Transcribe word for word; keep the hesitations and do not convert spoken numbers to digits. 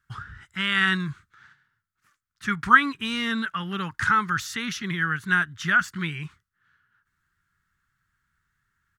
And to bring in a little conversation here, it's not just me.